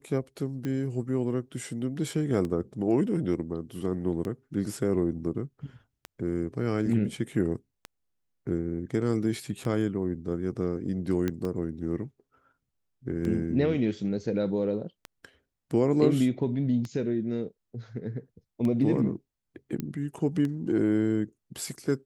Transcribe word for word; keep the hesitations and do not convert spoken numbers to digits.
yaptığım bir hobi olarak düşündüğümde şey geldi aklıma. Oyun oynuyorum ben düzenli olarak. Bilgisayar oyunları. Ee, bayağı ilgimi Hı. çekiyor. Ee, genelde işte hikayeli oyunlar ya da indie oyunlar oynuyorum. Hı. Ne Ee, oynuyorsun mesela bu aralar? bu En aralar büyük hobin bilgisayar oyunu olabilir bu ara mi? en büyük hobim e, bisiklet